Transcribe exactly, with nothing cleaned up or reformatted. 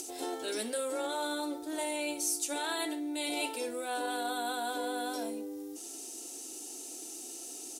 They're in the wrong place, trying to make it right.